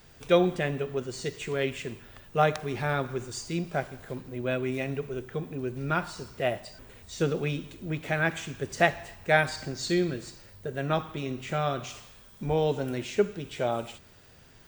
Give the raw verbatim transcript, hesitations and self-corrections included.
don't end up with a situation like we have with the steam packet company, where we end up with a company with massive debt, so that we, we can actually protect gas consumers, that they're not being charged more than they should be charged.